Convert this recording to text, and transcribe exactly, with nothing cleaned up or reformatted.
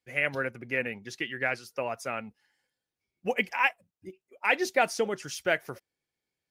hammer it at the beginning. Just get your guys' thoughts on what I, I just got so much respect for